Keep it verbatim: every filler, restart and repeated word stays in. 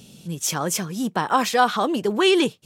你瞧瞧一百二十二毫米的威力，